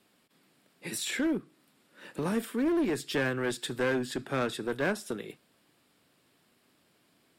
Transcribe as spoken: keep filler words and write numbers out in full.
It's true. Life really is generous to those who pursue their destiny.